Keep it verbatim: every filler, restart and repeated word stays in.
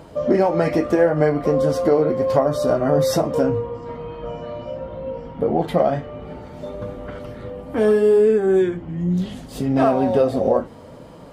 we don't make it there, maybe we can just go to Guitar Center or something. But we'll try. See, Natalie doesn't work.